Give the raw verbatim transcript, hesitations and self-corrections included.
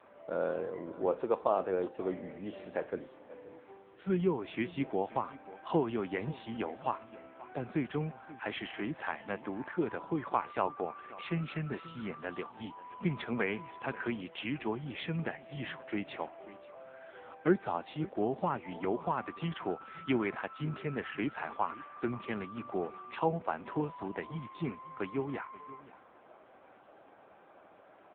呃，我这个话的这个语义是在这里。自幼学习国画，后又研习油画，但最终还是水彩那独特的绘画效果深深地吸引了柳毅，并成为他可以执着一生的艺术追求。而早期国画与油画的基础，又为他今天的水彩画增添了一股超凡脱俗的意境和优雅。